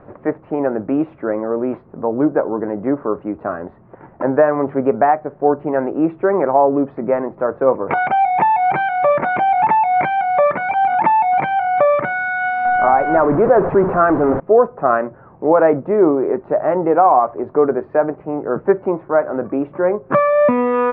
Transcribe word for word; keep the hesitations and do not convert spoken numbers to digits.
fifteen on the B string, or at least the loop that we're going to do for a few times. And then once we get back to fourteen on the E string, it all loops again and starts over. Alright, now we do that three times, and the fourth time, what I do is, to end it off, is go to the seventeenth or fifteenth fret on the B string,